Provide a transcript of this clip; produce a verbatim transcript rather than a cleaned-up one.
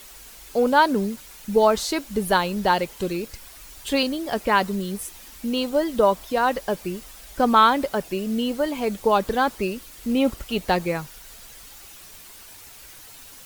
ਉਨ੍ਹਾਂ ਨੂੰ ਵਾਰਸ਼ਿਪ design directorate, training academies, naval dockyard ਅਤੇ ਕਮਾਂਡ ਅਤੇ ਨੇਵਲ ਹੈੱਡਕੁਆਰਟਰਾਂ ਤੇ ਨਿਯੁਕਤ ਕੀਤਾ ਗਿਆ।